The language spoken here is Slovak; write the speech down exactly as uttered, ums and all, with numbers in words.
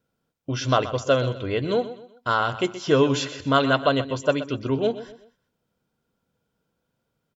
už mali postavenú tú jednu a keď už mali na pláne postaviť tú druhú,